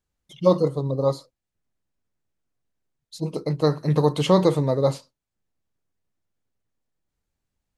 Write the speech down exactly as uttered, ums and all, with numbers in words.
شاطر في المدرسة. بس انت انت انت كنت شاطر في المدرسة.